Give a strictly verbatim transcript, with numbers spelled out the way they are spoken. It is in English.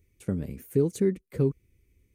from a filtered coat